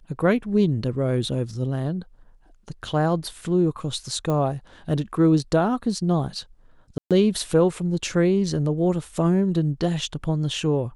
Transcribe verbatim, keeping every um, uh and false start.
A great wind arose over the land. The clouds flew across the sky, and it grew as dark as night. The leaves fell from the trees, and the water foamed and dashed upon the shore.